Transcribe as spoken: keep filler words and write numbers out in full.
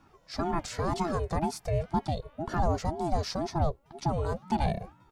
সম্রাট শাহজাহান তার স্ত্রীর প্রতি ভালোবাসা নিদর্শন স্বরূপ চুম্বন দিলেন।